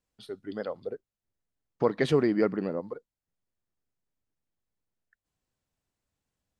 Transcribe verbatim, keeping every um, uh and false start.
es el primer hombre. ¿Por qué sobrevivió el primer hombre?